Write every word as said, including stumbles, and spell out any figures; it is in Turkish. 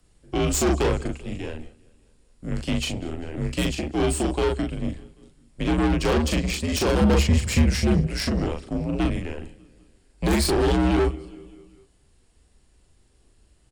Ölse o kadar kötü değil yani. Ülke için diyorum yani. Ülke için ölse o kadar kötü değil. Bir de böyle can çekişti. Hiç adam başka hiçbir şey düşünemiyor, düşünmüyor artık. Umurunda değil yani. Neyse olan oluyor.